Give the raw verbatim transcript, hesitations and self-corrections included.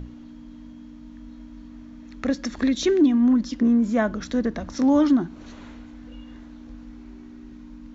Просто включи мне мультик ниндзяго, что это так сложно?